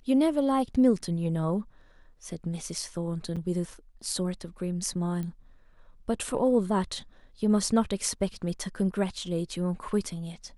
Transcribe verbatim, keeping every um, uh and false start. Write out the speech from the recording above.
"You never liked Milton, you know," said Missus Thornton with a th- sort of grim smile. "But for all that, you must not expect me to congratulate you on quitting it."